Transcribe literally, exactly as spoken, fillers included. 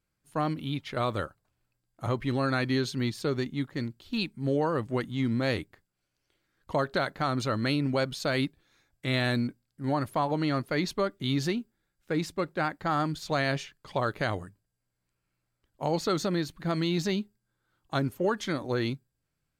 from each other. I hope you learn ideas from me so that you can keep more of what you make. Clark dot com is our main website, and you want to follow me on Facebook? Easy. Facebook dot com slash Clark Howard. Also, something that's become easy. Unfortunately,